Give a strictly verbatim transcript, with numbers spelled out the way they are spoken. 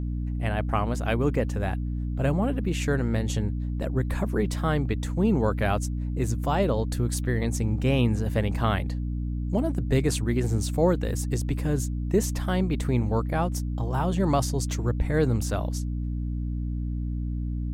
and I promise I will get to that. But I wanted to be sure to mention that recovery time between workouts is vital to experiencing gains of any kind. One of the biggest reasons for this is because this time between workouts allows your muscles to repair themselves.